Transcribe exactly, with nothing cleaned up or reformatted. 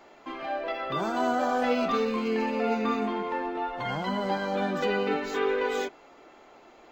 Riding as it's